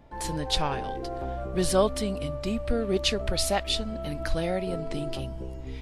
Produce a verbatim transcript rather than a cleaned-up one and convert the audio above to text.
in the child, resulting in deeper, richer perception and clarity in thinking.